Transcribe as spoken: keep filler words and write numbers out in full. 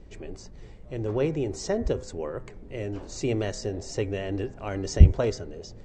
And the way the incentives work, and C M S and Cigna are in the same place on this,